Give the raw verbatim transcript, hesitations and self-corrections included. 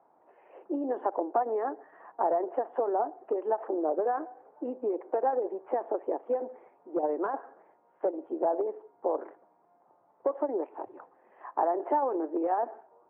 Y nos acompaña Arantxa Sola, que es la fundadora y directora de dicha asociación, y además felicidades por, por su aniversario. Arantxa, buenos días.